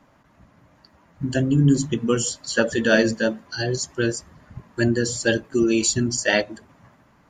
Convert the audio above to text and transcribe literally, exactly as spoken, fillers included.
The new newspapers subsidized the Irish press when the circulation sagged.